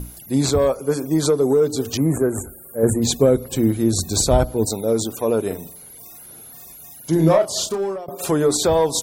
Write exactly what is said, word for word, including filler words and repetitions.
These are, these are the words of Jesus as he spoke to his disciples and those who followed him. Do not store up for yourselves